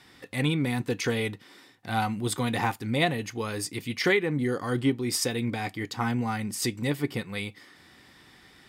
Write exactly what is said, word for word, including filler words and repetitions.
any Mantha trade um, was going to have to manage was if you trade him, you're arguably setting back your timeline significantly.